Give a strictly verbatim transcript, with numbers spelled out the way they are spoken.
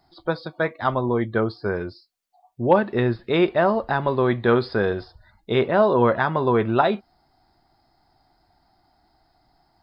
specific amyloidosis. What is A L amyloidosis? A L or amyloid light